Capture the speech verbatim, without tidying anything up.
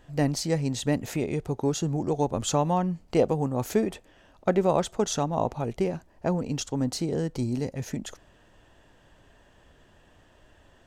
Nancy og hendes mand ferie på godset Mullerup om sommeren, der hvor hun var født, og det var også på et sommerophold der, at hun instrumenterede dele af fynsk.